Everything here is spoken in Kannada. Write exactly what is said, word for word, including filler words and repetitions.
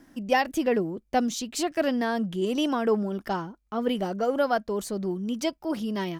ವಿದ್ಯಾರ್ಥಿಗಳು ತಮ್ ಶಿಕ್ಷಕರನ್ನ ಗೇಲಿ ಮಾಡೋ ಮೂಲ್ಕ ಅವ್ರಿಗ್ ಅಗೌರವ ತೋರ್ಸೋದು ನಿಜಕ್ಕೂ ಹೀನಾಯ.